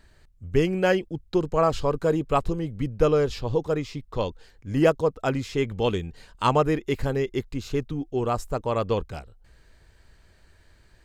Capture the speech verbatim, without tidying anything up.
বেংনাই উত্তরপাড়া সরকারি প্রাথমিক বিদ্যালয়ের সহকারী শিক্ষক লিয়াকত আলী শেখ বলেন, আমাদের এখানে একটি সেতু ও রাস্তা করা দরকার